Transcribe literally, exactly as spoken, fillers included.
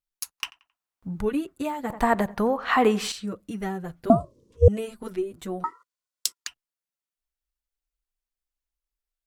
Mbũri ya gatandatũ harĩ icio ithathatũ nĩ gũthĩnjwo.